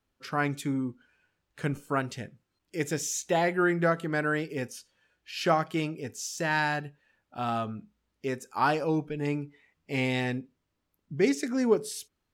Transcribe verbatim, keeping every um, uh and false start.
trying to confront him. It's a staggering documentary. It's shocking. It's sad. Um, it's eye-opening. And basically what